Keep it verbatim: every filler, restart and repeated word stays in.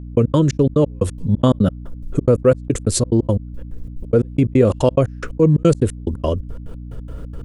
for none shall know of Mana, who hath rested for so long, whether he be a harsh or merciful God.